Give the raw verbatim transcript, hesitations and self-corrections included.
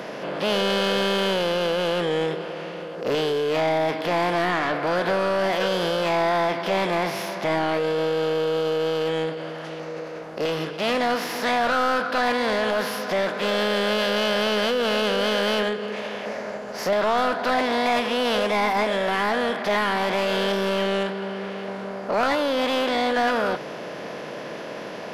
الدين إياك نعبد وإياك نستعين اهدنا الصراط المستقيم صراط الذين أنعمت عليهم غير المغضوب